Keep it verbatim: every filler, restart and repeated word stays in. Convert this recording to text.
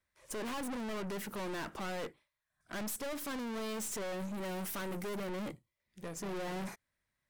So it has been a little difficult in that part. I'm still finding ways to, you know, find the good in it. Definitely. So, yeah.